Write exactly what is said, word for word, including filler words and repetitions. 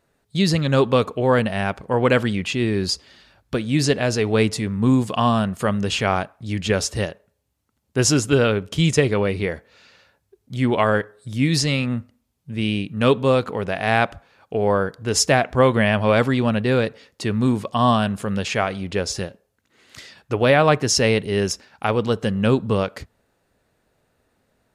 using a notebook or an app or whatever you choose, but use it as a way to move on from the shot you just hit. This is the key takeaway here. You are using the notebook or the app or the stat program, however you want to do it, to move on from the shot you just hit. The way I like to say it is I would let the notebook